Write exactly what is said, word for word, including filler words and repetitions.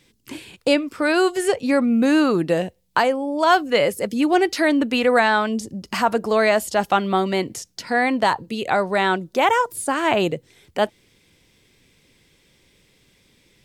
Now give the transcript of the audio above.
Improves your mood. I love this. If you want to turn the beat around, have a Gloria Estefan moment, turn that beat around, get outside. That's